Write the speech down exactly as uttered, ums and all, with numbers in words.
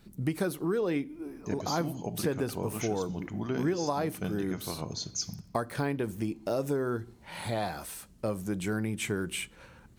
Because really, I've said this before, real life groups are kind of the other half of the Journey Church